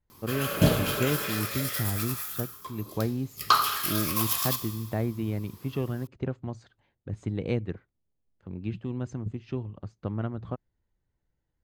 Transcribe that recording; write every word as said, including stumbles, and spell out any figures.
طريقة كشاف وتمشي عليه بشكل كويس و وتحدد أنت عايز إيه، يعني في شغلانات كتيرة في مصر بس اللي قادر، فما تجيش تقول مثلًا ما فيش شغل، أصل طب ما أنا متخرج